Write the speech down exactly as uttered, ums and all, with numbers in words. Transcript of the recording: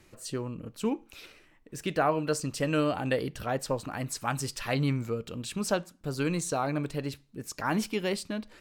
zu. Es geht darum, dass Nintendo an der E drei zwanzig einundzwanzig teilnehmen wird. Und ich muss halt persönlich sagen, damit hätte ich jetzt gar nicht gerechnet.